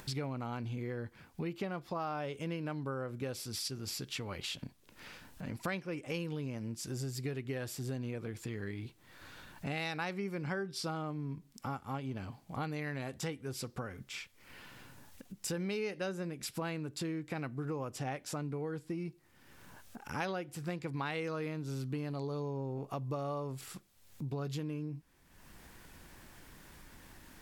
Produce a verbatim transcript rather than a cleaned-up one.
is going on here, we can apply any number of guesses to the situation. I mean, frankly, aliens is as good a guess as any other theory. And I've even heard some, uh, you know, on the internet take this approach. To me, it doesn't explain the two kind of brutal attacks on Dorothy. I like to think of my aliens as being a little above bludgeoning.